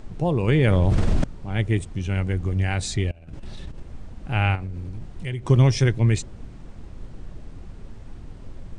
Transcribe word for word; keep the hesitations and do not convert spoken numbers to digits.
Un po' lo ero, non è che bisogna vergognarsi a, a, a riconoscere come